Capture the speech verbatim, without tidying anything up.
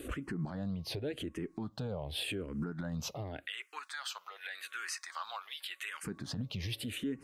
appris que Brian Mitsoda, qui était auteur sur Bloodlines un et auteur sur Bloodlines deux, et c'était vraiment lui qui était, en fait, c'est lui qui justifiait